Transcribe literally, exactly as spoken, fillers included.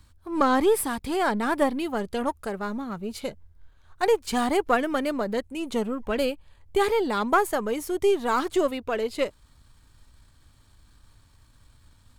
મારી સાથે અનાદરની વર્તણૂક કરવામાં આવી છે અને જ્યારે પણ મને મદદની જરૂર પડે ત્યારે લાંબા સમય સુધી રાહ જોવી પડે છે.